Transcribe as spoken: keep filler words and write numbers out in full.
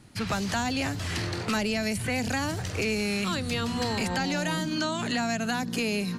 Su pantalla, María Becerra. Eh, Ay, mi amor. Está llorando, la verdad que